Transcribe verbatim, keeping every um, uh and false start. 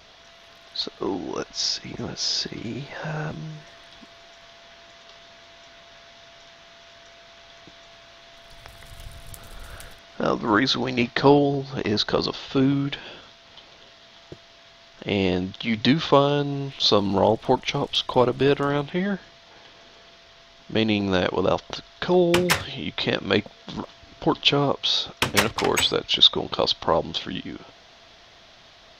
So let's see, let's see. Um, well, the reason we need coal is because of food. And you do find some raw pork chops quite a bit around here. Meaning that without the coal, you can't make pork chops. And of course, that's just going to cause problems for you.